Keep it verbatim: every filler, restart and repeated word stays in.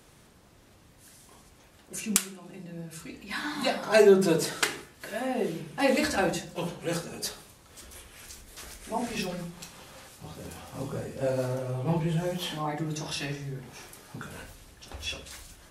Of je moet hem nog in de vriezer. Ja. Ja, hij doet het. Oké. Okay. Hij licht uit. Oh, licht uit. Lampjes om. Wacht even. Oké, okay. uh, lampjes uit. Nou, hij doet het toch zeven uur. Oké. Okay. Zo.